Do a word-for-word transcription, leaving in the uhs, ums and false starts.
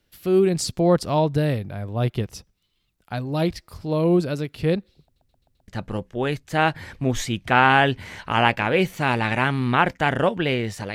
food and sports all day. I like it. I liked clothes as a kid. Esta propuesta musical a la cabeza, a la gran Marta Robles, a la